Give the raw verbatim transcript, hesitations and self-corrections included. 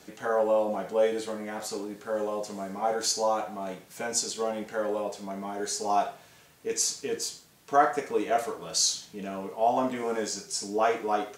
parallel, my blade is running absolutely parallel to my miter slot, my fence is running parallel to my miter slot. It's, it's practically effortless. You know, all I'm doing is it's light, light